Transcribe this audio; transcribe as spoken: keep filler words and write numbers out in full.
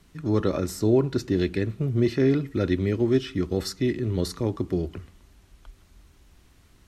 wurde als Sohn des Dirigenten Michail Wladimirowitsch Jurowski in Moskau geboren.